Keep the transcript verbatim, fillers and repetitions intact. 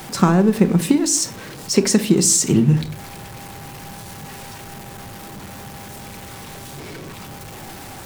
tredive femogfirs seksogfirs elleve.